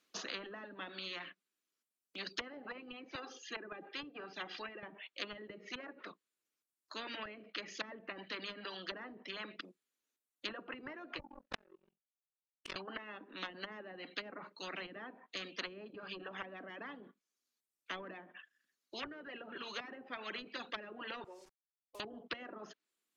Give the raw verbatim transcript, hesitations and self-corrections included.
el alma mía. Y ustedes ven esos cervatillos afuera en el desierto, cómo es que saltan teniendo un gran tiempo. Y lo primero que ellos saben es que una manada de perros correrá entre ellos y los agarrarán. Ahora, uno de los lugares favoritos para un lobo o un perro